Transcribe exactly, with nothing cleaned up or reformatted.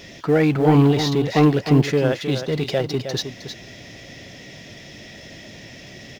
Grade one listed Anglican Church is dedicated to